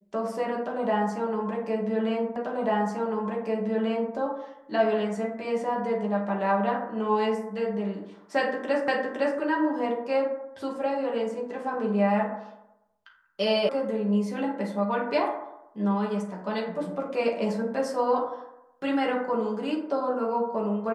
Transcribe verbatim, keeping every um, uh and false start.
Cero tolerancia a un hombre que es violento, tolerancia a un hombre que es violento. La violencia empieza desde la palabra, no es desde el... O sea, ¿tú crees, tú crees que una mujer que sufre de violencia intrafamiliar eh, desde el inicio le empezó a golpear? No, ella está con él, pues porque eso empezó primero con un grito, luego con un golpe.